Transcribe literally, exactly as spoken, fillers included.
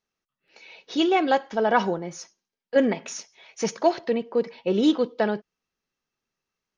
Hiljem Latvala rahunes, õnneks, sest kohtunikud ei liigutanud